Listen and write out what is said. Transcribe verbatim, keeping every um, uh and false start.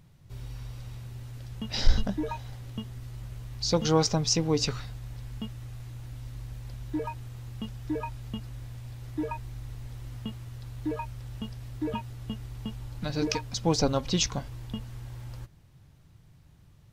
Сколько же у вас там всего этих? Надо все-таки спустить одну птичку.